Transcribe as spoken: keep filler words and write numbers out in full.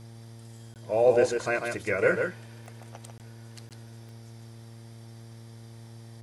All this clamps together.